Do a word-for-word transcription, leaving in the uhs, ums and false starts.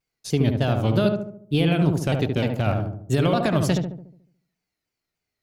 עושים יותר עבודות, יהיה לנו קצת יותר קל. זה לא רק הנושא